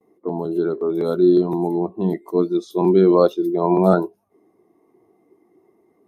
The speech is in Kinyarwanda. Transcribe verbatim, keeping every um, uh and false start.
Umugirekazi bari mu nkiko zisumbuye bashyizwe mu myanya